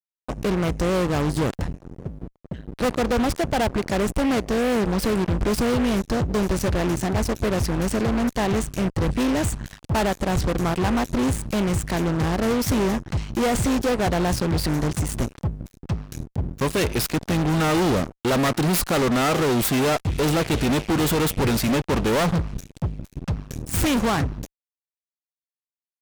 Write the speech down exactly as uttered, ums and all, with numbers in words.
del método de Gauss-Jordan. Recordemos que para aplicar este método debemos seguir un procedimiento donde se realizan las operaciones elementales entre filas para transformar la matriz en escalonada reducida y así llegar a la solución del sistema. Profe, es que tengo una duda. ¿La matriz escalonada reducida es la que tiene puros ceros por encima y por debajo? Sí, Juan.